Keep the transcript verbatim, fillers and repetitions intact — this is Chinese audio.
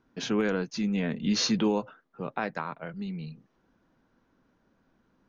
也是为了纪念伊西多和艾达而命名。